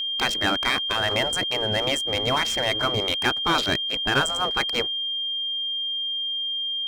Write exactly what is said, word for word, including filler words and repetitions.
Aż wielka, ale między innymi zmieniła się jego mimika twarzy i teraz są takie